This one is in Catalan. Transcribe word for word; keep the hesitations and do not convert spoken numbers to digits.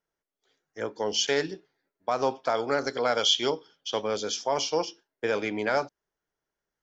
El Consell va adoptar una declaració sobre els esforços per eliminar